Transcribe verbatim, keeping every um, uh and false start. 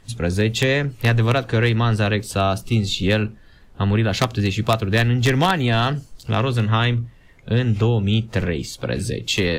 unsprezece. E adevărat că Ray Manzarek s-a stins și el, a murit la șaptezeci și patru de ani în Germania, la Rosenheim, în două mii treisprezece.